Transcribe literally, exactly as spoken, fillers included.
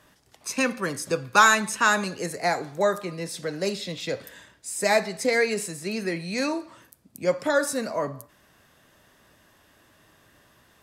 Temperance, divine timing is at work in this relationship. Sagittarius is either you, your person, or